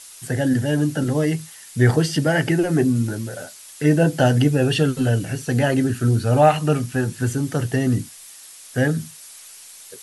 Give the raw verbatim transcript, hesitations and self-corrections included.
الذكاء اللي فاهم انت اللي هو ايه، بيخش بقى كده من ايه ده، انت هتجيب يا باشا الحصه الجايه، هجيب الفلوس، هروح احضر في, في سنتر تاني، فاهم.